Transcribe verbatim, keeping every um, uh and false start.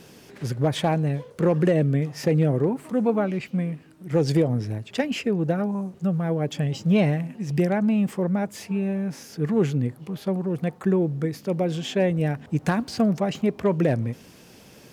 Zgłaszane problemy seniorów próbowaliśmy rozwiązać. Część się udało, no mała część nie. Zbieramy informacje z różnych, bo są różne kluby, stowarzyszenia i tam są właśnie problemy.